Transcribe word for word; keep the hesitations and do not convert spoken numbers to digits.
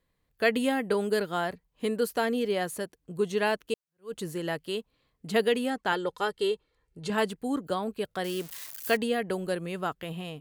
कडिया डोंगर गार हिंदुस्तानी रियासत गुजरात के भरूच ज़िला के झगड़िया तालुक़ा के झाजपुर गाँव के क़रीब कडिया डोंगर में वाक़े हैं।